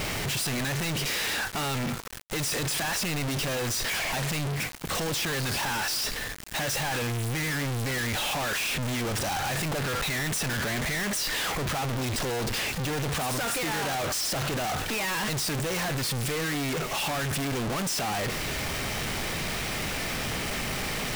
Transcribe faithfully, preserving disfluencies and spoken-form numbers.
Interesting, and I think um, it's it's fascinating because I think culture in the past has had a very, very harsh view of that. I think like our parents and our grandparents were probably told, you're the problem, suck figure it out, suck it up. Yeah. And so they had this very hard view to one side.